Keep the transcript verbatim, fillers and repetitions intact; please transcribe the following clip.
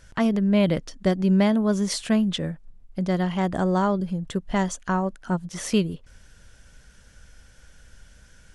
I admitted that the man was a stranger and that I had allowed him to pass out of the city.